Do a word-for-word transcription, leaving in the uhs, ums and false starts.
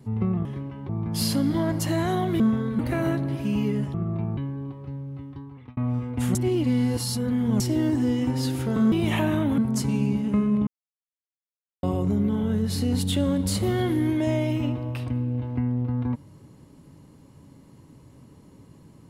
Someone tell me I got here. From this and what to this, from me how I'm tear. All the noises joined to make